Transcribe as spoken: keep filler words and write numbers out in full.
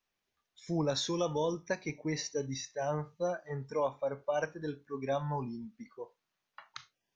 Fu la sola volta che questa distanza entrò a far parte del programma olimpico.